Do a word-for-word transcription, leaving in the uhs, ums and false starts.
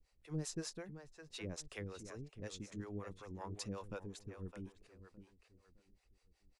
"You're my sister?" she asked carelessly, as she drew one of her long tail feathers through her beak.